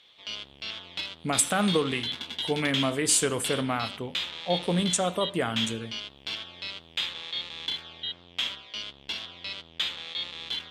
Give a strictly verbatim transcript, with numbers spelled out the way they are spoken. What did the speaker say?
Ma stando lì, come m'avessero fermato, ho cominciato a piangere.